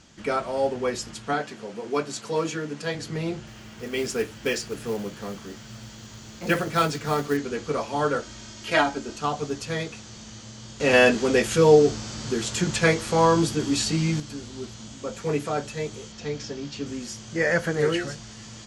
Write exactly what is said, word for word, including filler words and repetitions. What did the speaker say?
You've got all the waste that's practical. But what does closure of the tanks mean? It means they basically fill them with concrete. Different kinds of concrete, but they put a harder cap at the top of the tank. And when they fill, there's two tank farms that received with about twenty-five tank, tanks in each of these yeah, F and H, areas. Right?